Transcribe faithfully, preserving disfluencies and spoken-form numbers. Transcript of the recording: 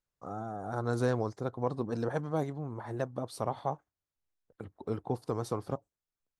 آه، انا زي ما قلت لك برضو اللي بحب بقى اجيبه من المحلات بقى بصراحه. الك- الكفته مثلا، الفراخ